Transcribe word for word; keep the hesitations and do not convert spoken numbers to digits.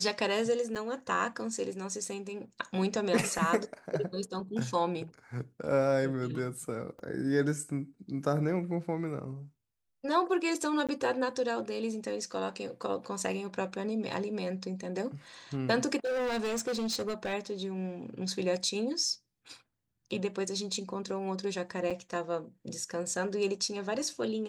jacarés, eles não atacam se eles não se sentem muito ameaçados, eles estão com fome. Ai, meu Entendeu? Deus do céu. E eles n- não estavam nem com fome, não. Não, porque eles estão no habitat natural deles, então eles coloquem, co- conseguem o próprio anime- alimento, entendeu? Hum. Tanto que teve uma vez que a gente chegou perto de um- uns filhotinhos, e depois a gente encontrou um outro jacaré que estava descansando, e ele tinha várias folhinhas